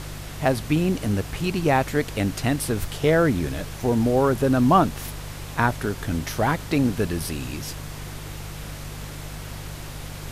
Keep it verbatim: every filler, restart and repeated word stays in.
has been in the pediatric intensive care unit for more than a month after contracting the disease